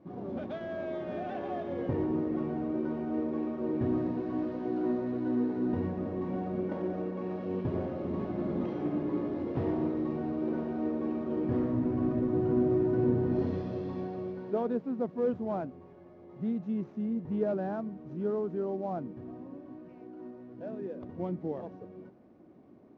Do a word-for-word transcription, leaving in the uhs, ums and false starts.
So this is the first one, D G C D L M zero zero one. Hell yeah. one four. Awesome.